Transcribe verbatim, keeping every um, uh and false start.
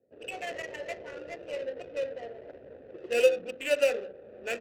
ಗುತ್ತಿಗೆದಾರ